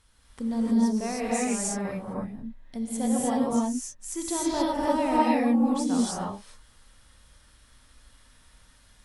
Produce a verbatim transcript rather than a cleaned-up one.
The nun was very sorry for him, and said at once, "Sit down by the fire and warm yourself."